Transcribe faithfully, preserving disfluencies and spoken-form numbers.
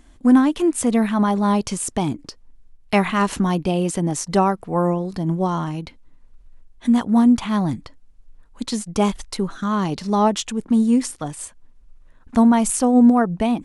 When I consider how my light is spent, ere half my days in this dark world and wide, and that one talent, which is death to hide, lodged with me useless, though my soul more bent